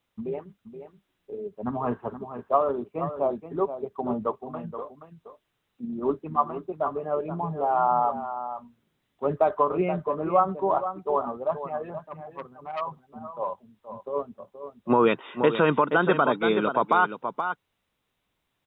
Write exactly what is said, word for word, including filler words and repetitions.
bien, bien. Eh, tenemos el certificado de vigencia del club, que es como el documento, y últimamente también abrimos la cuenta corriente con el banco, así que bueno, gracias a Dios estamos ordenados en todo, en todo, en todo. Muy bien, eso es importante para que los papás, los papás